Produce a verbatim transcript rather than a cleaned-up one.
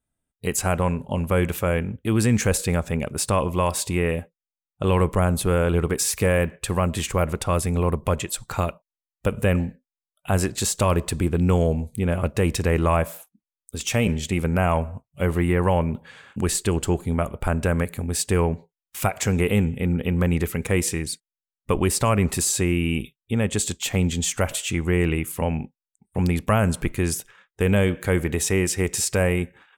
it's had on, on Vodafone. It was interesting, I think, at the start of last year, a lot of brands were a little bit scared to run digital advertising. A lot of budgets were cut. But then as it just started to be the norm, you know, our day-to-day life has changed. Even now, over a year on, we're still talking about the pandemic and we're still factoring it in, in, in many different cases. But we're starting to see, you know, just a change in strategy really from, from these brands, because they know COVID is here, is here to stay.